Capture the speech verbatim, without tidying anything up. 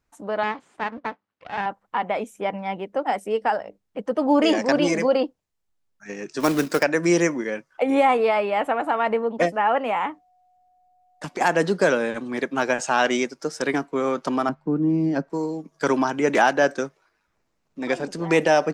beras santan uh, ada isiannya gitu nggak sih? Kalau itu tuh gurih, ya, kan gurih, mirip. gurih. Cuman bentukannya mirip bukan? Iya, iya, iya. Sama-sama dibungkus eh. daun ya. Tapi ada juga loh yang mirip Nagasari itu tuh. Sering aku, teman aku nih, aku ke rumah dia, dia ada tuh. Nagasari itu beda apa